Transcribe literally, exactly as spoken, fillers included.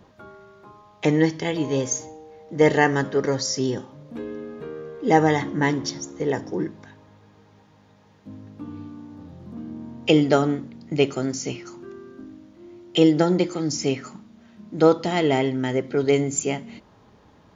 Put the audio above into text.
En nuestra aridez derrama tu rocío, lava las manchas de la culpa. El don de consejo. El don de consejo dota al alma de prudencia